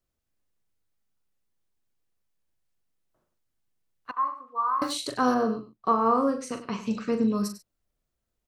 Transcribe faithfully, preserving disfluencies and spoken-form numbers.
I've watched, um, all except I think for the most